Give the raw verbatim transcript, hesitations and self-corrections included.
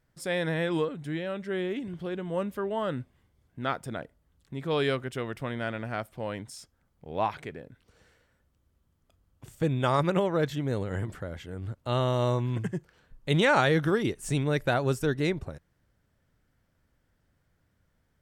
saying, hey, look, DeAndre Ayton played him one for one. Not tonight. Nikola Jokic over twenty-nine and a half points. Lock it in. Phenomenal Reggie Miller impression. Um, and yeah, I agree. It seemed like that was their game plan.